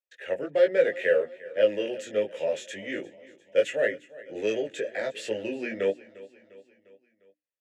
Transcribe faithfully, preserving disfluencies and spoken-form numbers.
Covered by Medicare and little to no cost to you. That's right, little to absolutely no